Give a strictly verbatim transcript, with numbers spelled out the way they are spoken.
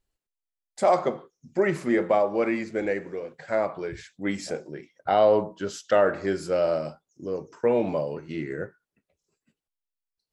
talk briefly about what he's been able to accomplish recently. I'll just start his uh, little promo here.